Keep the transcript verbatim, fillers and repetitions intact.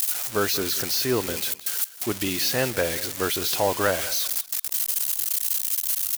versus concealment would be sandbags versus tall grass.